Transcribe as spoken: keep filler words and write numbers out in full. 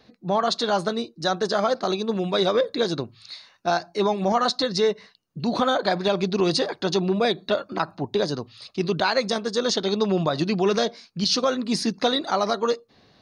মহারাষ্ট্রের রাজধানী জানতে চাওয়া হয় তাহলে কিন্তু মুম্বাই হবে, ঠিক আছে। তো এবং মহারাষ্ট্রের যে দুখানা ক্যাপিটাল কিন্তু রয়েছে, একটা হচ্ছে মুম্বাই, একটা নাগপুর, ঠিক আছে। তো কিন্তু ডাইরেক্ট জানতে চাইলে সেটা কিন্তু মুম্বাই। যদি বলে দেয় গ্রীষ্মকালীন কি শীতকালীন আলাদা করে